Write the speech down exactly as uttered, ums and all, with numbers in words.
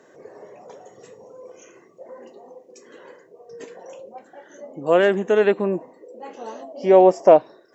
ঘরের ভিতরে দেখুন কি অবস্থা।